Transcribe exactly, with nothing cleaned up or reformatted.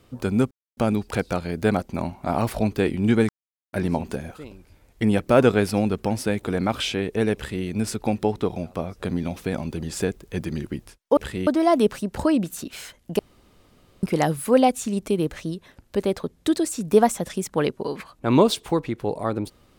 de ne pas nous préparer dès maintenant à affronter une nouvelle crise alimentaire. Il n'y a pas de raison de penser que les marchés et les prix ne se comporteront pas comme ils l'ont fait en deux mille sept et deux mille huit. Au-delà des prix prohibitifs, que la volatilité des prix peut être tout aussi dévastatrice pour les pauvres. Now, most poor people are them-